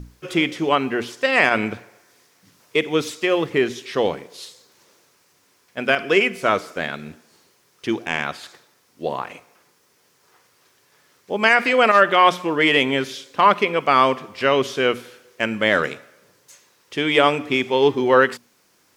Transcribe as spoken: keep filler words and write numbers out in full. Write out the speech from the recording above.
to understand, it was still his choice. And that leads us then to ask why. Well, Matthew in our gospel reading is talking about Joseph and Mary, two young people who are